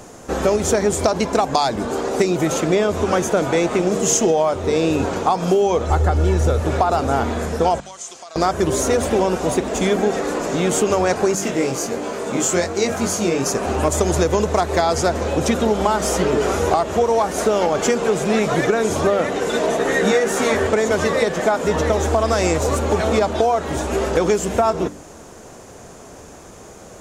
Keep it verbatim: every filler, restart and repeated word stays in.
Então isso é resultado de trabalho, tem investimento, mas também tem muito suor, tem amor à camisa do Paraná. Então a Portos do Paraná pelo sexto ano consecutivo, e isso não é coincidência, isso é eficiência. Nós estamos levando para casa o título máximo, a coroação, a Champions League, o Grand Slam. E esse prêmio a gente quer dedicar, dedicar aos paranaenses, porque a Portos é o resultado